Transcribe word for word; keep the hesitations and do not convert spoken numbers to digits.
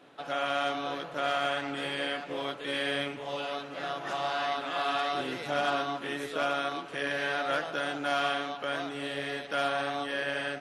ธรรมุทานิปุติงปุญญาภานาอิทัมปิสังเขรัตนังปณิตังเย